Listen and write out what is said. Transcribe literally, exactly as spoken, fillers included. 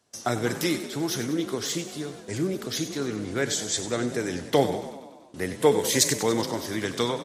Advertir, somos el único sitio, el único sitio del universo, seguramente del todo, del todo, si es que podemos concebir el todo,